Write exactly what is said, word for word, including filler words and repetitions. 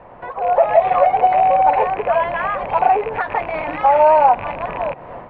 อะไรนะหักคะแนนเออ